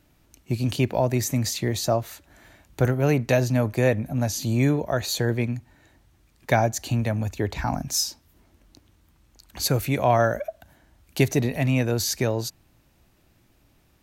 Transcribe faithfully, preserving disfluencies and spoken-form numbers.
You can keep all these things to yourself, but it really does no good unless you are serving God's kingdom with your talents. So if you are gifted in any of those skills,